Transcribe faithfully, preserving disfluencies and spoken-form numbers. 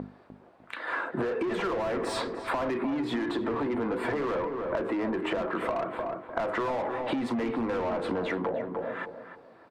The Israelites find it easier to believe in the Pharaoh at the end of chapter five. After all, he's making their lives miserable.